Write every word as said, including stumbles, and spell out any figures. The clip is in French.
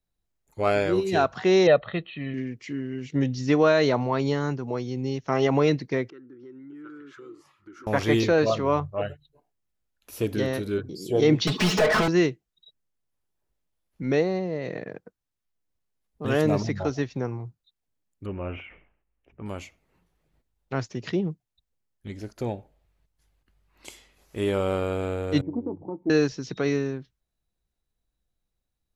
Ouais, ok. Mais après, après tu, tu, je me disais, ouais, il y a moyen de moyenner, enfin, il y a moyen de que- qu'elle devienne mieux, de faire quelque Changer, chose, tu voilà. vois. Ouais. T'essaies Il y de te a, de, il y a une petite piste à creuser, mais euh, mais rien ne finalement, s'est bon, creusé finalement. dommage. C'est dommage. Ah, c'était écrit, hein. Exactement. Et Et euh, du coup, ton prof, euh, c'est c'est pas,